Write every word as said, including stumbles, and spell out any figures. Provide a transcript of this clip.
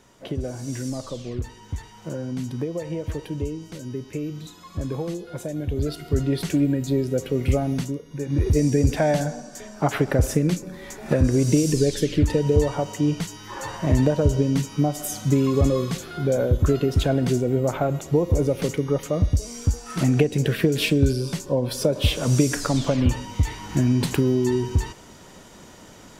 Killer and Remarkable. And they were here for two days and they paid, and the whole assignment was just to produce two images that would run in the entire Africa scene. And we did, we executed, they were happy. And that has been, must be one of the greatest challenges I've ever had, both as a photographer and getting to fill shoes of such a big company and to